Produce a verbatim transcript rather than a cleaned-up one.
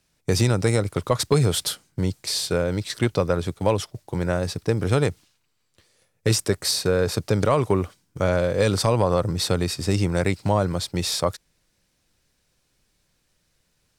Ja siin on tegelikult kaks põhjust, miks, miks krüptodel selline valus kukkumine septembris oli. Esiteks septembri algul El Salvador, mis oli siis esimene riik maailmas, mis